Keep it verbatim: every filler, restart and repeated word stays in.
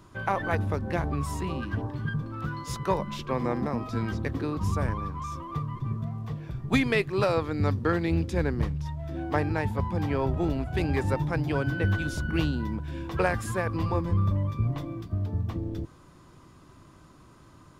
out like forgotten seed, scorched on the mountains, echoed silence. We make love in the burning tenement. My knife upon your womb, fingers upon your neck, you scream, black satin woman.